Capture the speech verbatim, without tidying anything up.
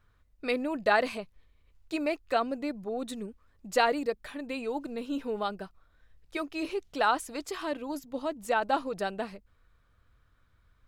ਮੈਨੂੰ ਡਰ ਹੈ ਕੀ ਮੈਂ ਕੰਮ ਦੇ ਬੋਝ ਨੂੰ ਜਾਰੀ ਰੱਖਣ ਦੇ ਯੋਗ ਨਹੀਂ ਹੋਵਾਂਗਾ ਕਿਉਂਕਿ ਇਹ ਕਲਾਸ ਵਿੱਚ ਹਰ ਰੋਜ਼ ਬਹੁਤ ਜ਼ਿਆਦਾ ਹੋ ਜਾਂਦਾ ਹੈ।